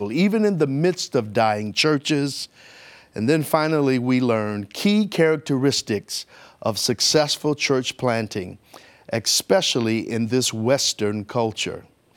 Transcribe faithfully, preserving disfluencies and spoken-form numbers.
even in the midst of dying churches. And then finally, we learn key characteristics of successful church planting, especially in this Western culture.